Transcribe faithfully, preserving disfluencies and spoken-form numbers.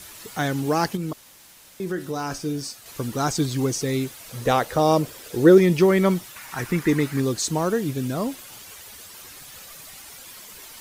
I am rocking my favorite glasses from glasses U S A dot com. Really enjoying them. I think they make me look smarter, even though